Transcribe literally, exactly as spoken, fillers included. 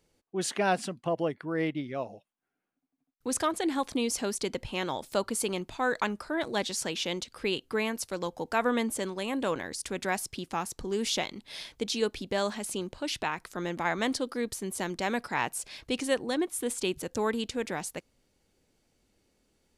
Wisconsin Public Radio. Wisconsin Health News hosted the panel, focusing in part on current legislation to create grants for local governments and landowners to address P FAS pollution. The G O P bill has seen pushback from environmental groups and some Democrats because it limits the state's authority to address the